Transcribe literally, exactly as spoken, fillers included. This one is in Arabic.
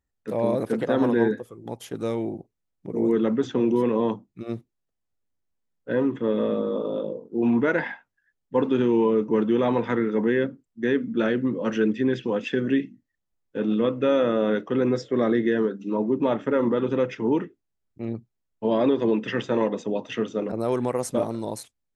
انت اه انا انت فاكر عمل بتعمل غلطة في ايه؟ الماتش ده و... والواد ولبسهم جون اه. مم. فاهم ف وامبارح برضو جوارديولا عمل حاجة غبية، جايب لعيب أرجنتيني اسمه اتشيفري. الواد ده كل الناس تقول عليه جامد، موجود مع الفرقة من بقاله ثلاث شهور. مم. هو عنده تمنتاشر سنة ولا سبعتاشر سنة. انا اول مرة ف... اسمع عنه اصلا.